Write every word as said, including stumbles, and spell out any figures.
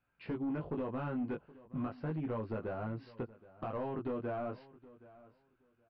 چگونه خداوند مثلی را زده است قرار داده است